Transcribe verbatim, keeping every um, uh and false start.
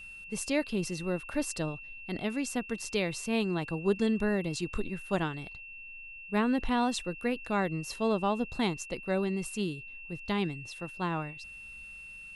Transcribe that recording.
The staircases were of crystal, and every separate stair sang like a woodland bird as you put your foot on it. Round the palace were great gardens full of all the plants that grow in the sea, with diamonds for flowers.